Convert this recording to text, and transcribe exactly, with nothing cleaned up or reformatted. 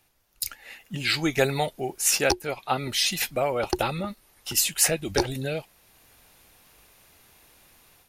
Il joue également au Theater am Schiffbauer Damm, qui succède au Berliner